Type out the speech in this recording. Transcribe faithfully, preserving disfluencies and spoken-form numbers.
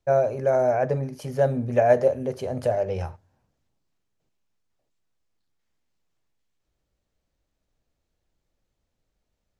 إلى عدم الالتزام بالعادة التي أنت عليها.